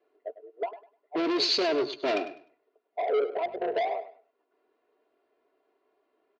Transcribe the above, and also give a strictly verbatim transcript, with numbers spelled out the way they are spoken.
That is satisfied.